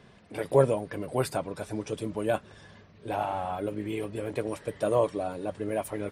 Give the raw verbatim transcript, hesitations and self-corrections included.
Recuerdo, aunque me cuesta porque hace mucho tiempo ya, la, lo viví obviamente como espectador, la, la primera Final